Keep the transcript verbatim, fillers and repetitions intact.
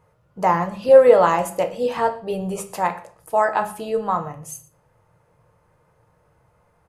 Then he realized that he had been distracted for a few moments.